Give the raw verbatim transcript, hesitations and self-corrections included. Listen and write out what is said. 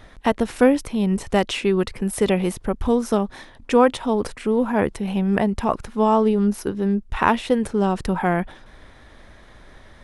At the first hint that she would consider his proposal, George Holt drew her to him and talked volumes of impassioned love to her.